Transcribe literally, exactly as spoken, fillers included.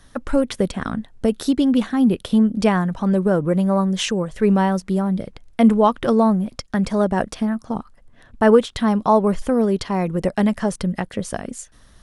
approached the town, but keeping behind it came down upon the road running along the shore three miles beyond it, and walked along it until about ten o'clock, by which time all were thoroughly tired with their unaccustomed exercise.